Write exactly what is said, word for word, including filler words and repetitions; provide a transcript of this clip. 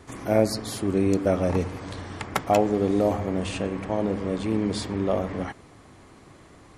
از سوره بقره. اعوذ بالله من الشیطان الرجیم. بسم الله الرحمن